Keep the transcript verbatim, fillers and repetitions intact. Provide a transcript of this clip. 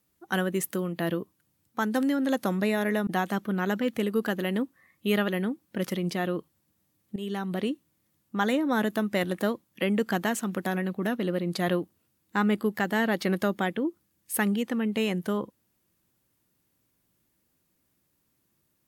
అనువదిస్తూ ఉంటారు. పంతొమ్మిది వందల తొంభై ఆరులో దాదాపు నలభై తెలుగు కథలను, ఈరవలను ప్రచురించారు. నీలాంబరి, మలయమారుతం పేర్లతో రెండు కథా సంపుటాలను కూడా వెలువరించారు. ఆమెకు కథా రచనతో పాటు సంగీతమంటే ఎంతో